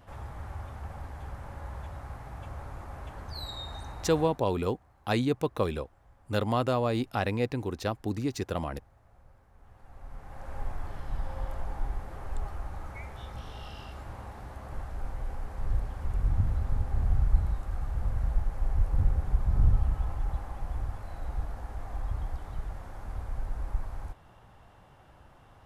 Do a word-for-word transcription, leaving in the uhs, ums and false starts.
ചൊവ്വ Paulo Ayyappa Coelho നിർമ്മാതാവായി അരങ്ങേറ്റം കുറിച്ച പുതിയ ചിത്രമാണിത്.